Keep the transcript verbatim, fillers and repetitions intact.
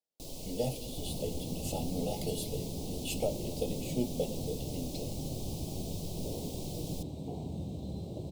He left his estate to Nathaniel Eckersley, instructed that it should benefit Hinckley.